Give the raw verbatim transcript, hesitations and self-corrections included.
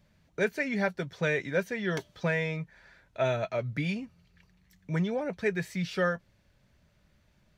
let's say you have to play, let's say you're playing uh, a B. When you want to play the C sharp,